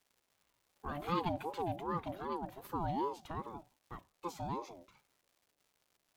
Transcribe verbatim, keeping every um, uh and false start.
I've had in continental work in Hollywood for four years total, but disillusioned.